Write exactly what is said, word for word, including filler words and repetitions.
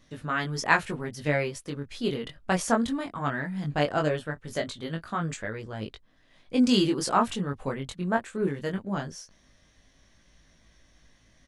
of mine was afterwards variously repeated, by some to my honor, and by others represented in a contrary light. Indeed, it was often reported to be much ruder than it was.